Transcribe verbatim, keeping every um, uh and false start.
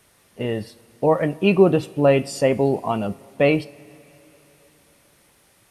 Is or an eagle displayed sable on a base.